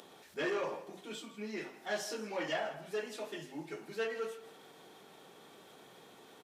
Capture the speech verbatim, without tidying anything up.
D'ailleurs, pour te soutenir, un seul moyen, vous allez sur Facebook, vous allez votre